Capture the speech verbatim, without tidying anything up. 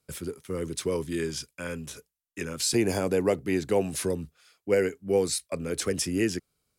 for, for over twelve years. And, you know, I've seen how their rugby has gone from where it was, I don't know, twenty years ago